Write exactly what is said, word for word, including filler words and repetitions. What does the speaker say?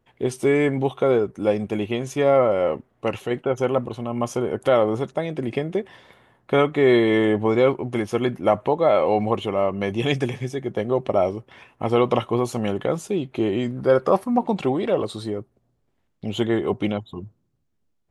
Esté en busca de la inteligencia perfecta, de ser la persona más, cele- claro, de ser tan inteligente. Creo que podría utilizar la la poca, o mejor dicho, la mediana inteligencia que tengo para hacer otras cosas a mi alcance y que y de todas formas contribuir a la sociedad. No sé qué opinas tú.